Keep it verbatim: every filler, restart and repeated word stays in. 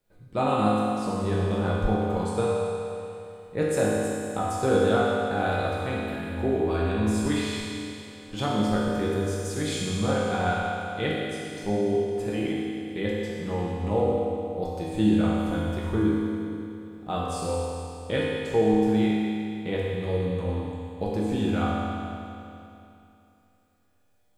Bland annat som genom den här podcasten. Ett sätt att stödja är att skänka en gåva genom Swish. Församlingsfakultetens Swish-nummer är ett två tre ett noll noll åtta fyra fem sju. Alltså ett två tre ett noll noll åtta fyra